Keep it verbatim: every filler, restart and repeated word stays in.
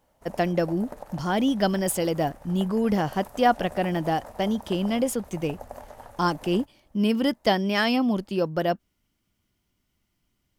ತಂಡವು ಭಾರೀ ಗಮನ ಸೆಳೆದ ನಿಗೂಢ ಹತ್ಯಾ ಪ್ರಕರಣದ ತನಿಖೆ ನಡೆಸುತ್ತಿದೆ, ಆಕೆ ನಿವೃತ್ತ ನ್ಯಾಯಮೂರ್ತಿಯೊಬ್ಬರ